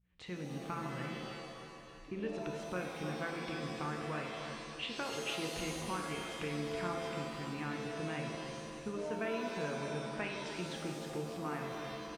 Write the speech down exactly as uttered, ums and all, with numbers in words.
Two in the family. Elizabeth spoke in a very dignified way. She felt that she appeared quite the experienced housekeeper in the eyes of the maid, who was surveying her with a faint, inscrutable smile.